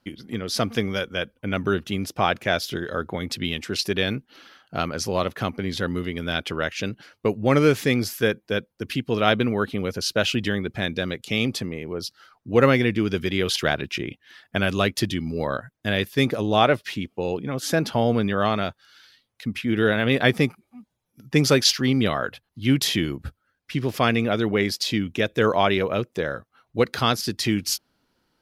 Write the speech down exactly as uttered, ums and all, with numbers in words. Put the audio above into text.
you know, something that that a number of Dean's podcasts are, are going to be interested in, um, as a lot of companies are moving in that direction. But one of the things that that the people that I've been working with, especially during the pandemic, came to me was, what am I going to do with a video strategy? And I'd like to do more. And I think a lot of people, you know, sent home and you're on a computer. And I mean, I think things like StreamYard, YouTube, people finding other ways to get their audio out there. What constitutes